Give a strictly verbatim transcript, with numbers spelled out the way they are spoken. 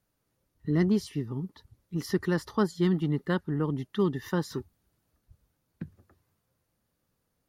L'année suivante, il se classe troisième d'une étape lors du Tour du Faso.